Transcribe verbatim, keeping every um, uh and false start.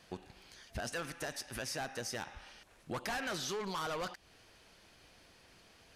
فأسلم في الساعة التاسعة. وكان الظلم على وجه